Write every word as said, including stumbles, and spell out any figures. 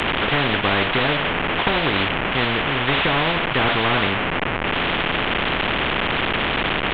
Presented by Dev Kohli and Vishal Dadlani.